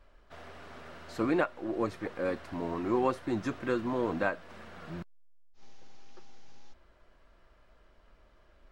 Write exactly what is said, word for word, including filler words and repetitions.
So we're not worshipping Earth moon, we're worshipping Jupiter's moon. That